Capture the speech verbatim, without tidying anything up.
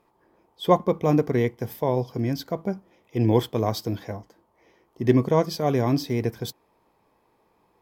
Swak beplande projekte faal gemeenskappe en mors belastinggeld. Die Demokratiese Alliansie het dit gestel